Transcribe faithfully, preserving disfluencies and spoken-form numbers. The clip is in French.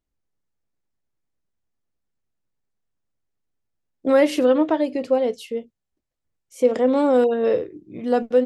Ouais, je suis vraiment pareil que toi là-dessus. C'est vraiment euh, la bonne